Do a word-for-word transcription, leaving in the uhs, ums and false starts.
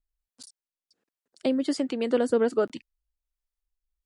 Hay mucho sentimiento en las obras góticas.